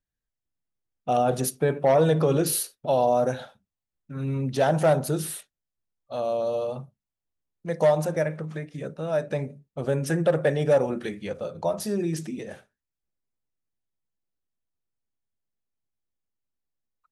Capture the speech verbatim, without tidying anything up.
अ, जिसपे Paul Nicholas और हम्म, Jain Francis अ, ने कौन सा कैरेक्टर प्ले किया था, आई थिंक विंसेंट और पेनी का रोल प्ले किया था। कौन सी सीरीज थी ये?